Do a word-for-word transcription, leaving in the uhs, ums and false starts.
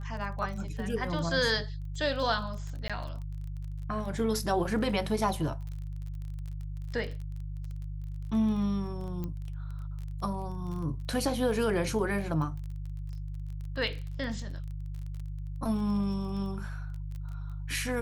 太大关系在，他就是坠落然后死掉了。啊，我坠落死掉，我是被别人推下去的。对。嗯嗯，推下去的这个人是我认识的吗？对，认识的。嗯，是